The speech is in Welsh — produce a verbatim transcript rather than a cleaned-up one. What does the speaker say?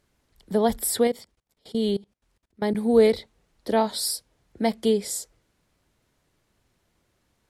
Ddyletswydd, hi, mae'n hwyr, dros, megis.